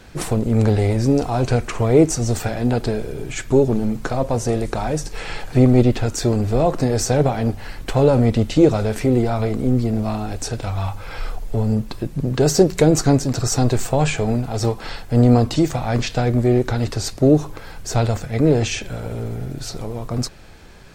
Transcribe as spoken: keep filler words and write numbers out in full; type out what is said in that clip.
Von ihm gelesen, Altered Traits, also veränderte Spuren im Körper, Seele, Geist, wie Meditation wirkt. Er ist selber ein toller Meditierer, der viele Jahre in Indien war, et cetera. Und das sind ganz, ganz interessante Forschungen. Also wenn jemand tiefer einsteigen will, kann ich das Buch, ist halt auf Englisch, ist aber ganz